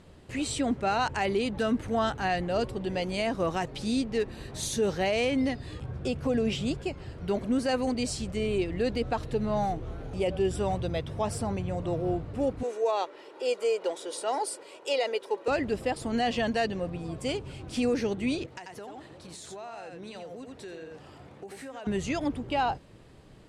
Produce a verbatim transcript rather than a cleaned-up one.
puissions pas aller d'un point à un autre de manière rapide, sereine, écologique. Donc nous avons décidé, le département, il y a deux ans, de mettre trois cents millions d'euros pour pouvoir aider dans ce sens, et la métropole de faire son agenda de mobilité qui aujourd'hui attend qu'il soit mis en route au fur et à mesure. En tout cas,